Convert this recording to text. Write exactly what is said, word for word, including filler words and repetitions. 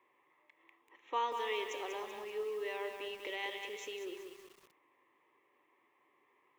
Father, it's Alamu. We are be glad to see you.